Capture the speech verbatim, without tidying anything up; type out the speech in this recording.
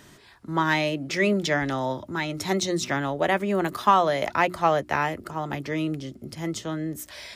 my dream journal, my intentions journal, whatever you want to call it. I call it that, call it my dream intentions.